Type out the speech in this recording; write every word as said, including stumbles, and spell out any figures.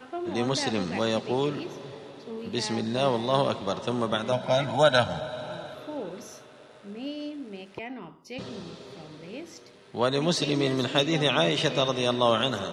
لمسلم ويقول بسم الله والله أكبر، ثم بعده قال وله. ولمسلم من حديث عائشة رضي الله عنها